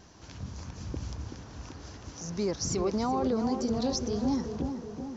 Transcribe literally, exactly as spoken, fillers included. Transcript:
сбер сегодня у алены день рождения